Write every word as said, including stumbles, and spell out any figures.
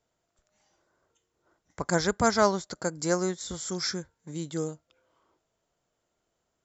покажи пожалуйста как делаются суши видео